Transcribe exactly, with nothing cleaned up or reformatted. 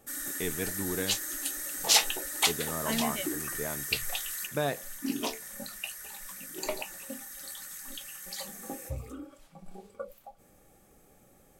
e verdure ed è una roba anche nutriente. Beh,